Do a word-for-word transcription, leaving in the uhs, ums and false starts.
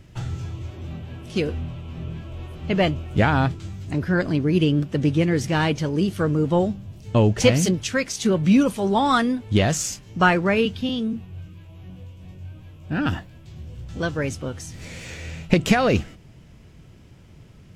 Cute. Hey, Ben. Yeah? I'm currently reading The Beginner's Guide to Leaf Removal. Okay. Tips and Tricks to a Beautiful Lawn. Yes. By Ray King. Ah. Love Ray's books. Hey, Kelly.